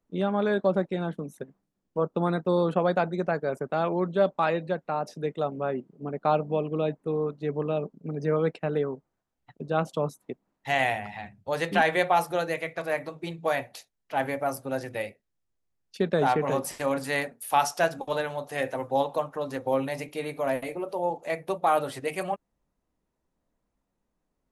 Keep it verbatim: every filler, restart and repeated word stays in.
ইয়ামালের কথা কে না শুনছে। বর্তমানে তো সবাই তার দিকে তাকিয়ে আছে, তা ওর যা পায়ের যা টাচ দেখলাম ভাই, মানে কার বল গুলো তো, যে বলার মানে যেভাবে খেলে ও, জাস্ট অস্থির। হ্যাঁ হ্যাঁ, ও যে ট্রাইভে পাস গুলো দেয় এক একটা, তো একদম পিন পয়েন্ট ট্রাইভে পাস গুলো যে দেয়। সেটাই তারপর সেটাই। হচ্ছে ওর যে ফাস্ট টাচ বলের মধ্যে, তারপর বল কন্ট্রোল, যে বল নিয়ে যে ক্যারি করা, এগুলো তো ও একদম পারদর্শী, দেখে মনে